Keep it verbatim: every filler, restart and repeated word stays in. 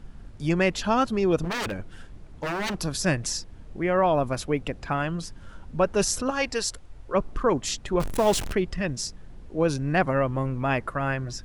You may charge me with murder, or want of sense. We are all of us weak at times, but the slightest approach to a false pretense was never among my crimes.